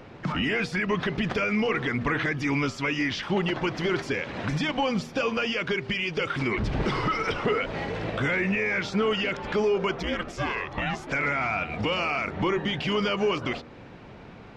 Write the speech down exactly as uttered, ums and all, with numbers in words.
Если бы капитан Морган проходил на своей шхуне по Тверце, где бы он встал на якорь передохнуть? Конечно, у яхт-клуба Тверце. Ресторан, бар, барбекю на воздухе.